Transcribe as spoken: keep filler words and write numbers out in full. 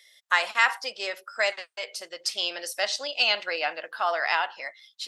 I have to give credit to the team, and especially Andrea. I'm going to call her out here. She